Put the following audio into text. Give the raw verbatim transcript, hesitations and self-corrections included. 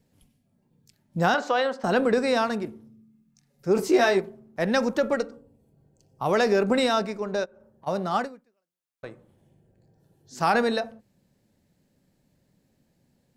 ഞാൻ സ്വയം സ്ഥലം വിടുകയാണെങ്കിൽ തീർച്ചയായും എന്നെ കുറ്റപ്പെടുത്തും. അവളെ ഗർഭിണിയാക്കിക്കൊണ്ട് അവൻ നാട് വിട്ടു പറയും. സാരമില്ല,